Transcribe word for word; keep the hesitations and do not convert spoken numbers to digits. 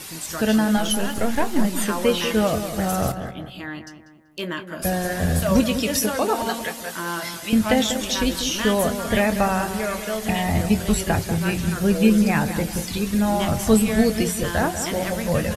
Сторона нашої програми – це те, що будь-який психолог, наприклад, він теж вчить, що треба відпускати, вивільняти, потрібно позбутися да, свого болю.